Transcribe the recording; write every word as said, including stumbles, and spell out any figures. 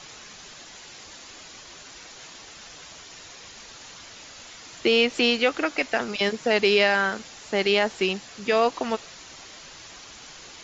Sí, sí, yo creo que también sería, sería así. Yo como